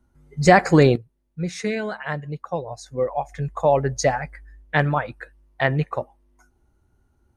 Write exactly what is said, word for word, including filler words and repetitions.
Jacqueline, Michelle and Nicholas were often called Jack and Mike and Nico.